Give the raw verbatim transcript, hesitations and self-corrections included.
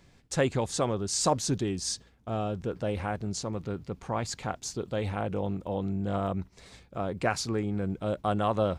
take off some of the subsidies uh, that they had and some of the, the price caps that they had on, on um, uh, gasoline and, uh, and other